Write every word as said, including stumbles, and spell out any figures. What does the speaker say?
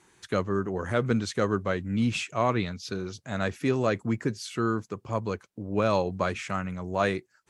discovered or have been discovered by niche audiences. And I feel like we could serve the public well by shining a light